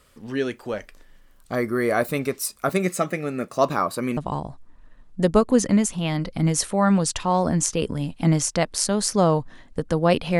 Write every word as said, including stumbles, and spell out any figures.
really quick. I agree. I think it's I think it's something in the clubhouse. I mean, of all. The book was in his hand, and his form was tall and stately, and his step so slow that the white hair